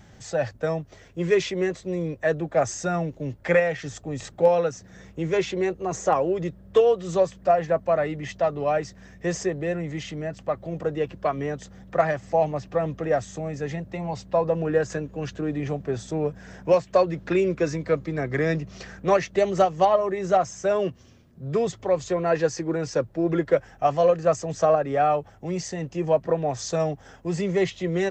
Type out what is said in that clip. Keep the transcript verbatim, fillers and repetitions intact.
Sertão, investimentos em educação, com creches, com escolas, investimento na saúde. Todos os hospitais da Paraíba estaduais receberam investimentos para compra de equipamentos, para reformas, para ampliações. A gente tem um Hospital da Mulher sendo construído em João Pessoa, o Hospital de Clínicas em Campina Grande. Nós temos a valorização dos profissionais da segurança pública, a valorização salarial, o incentivo à promoção, os investimentos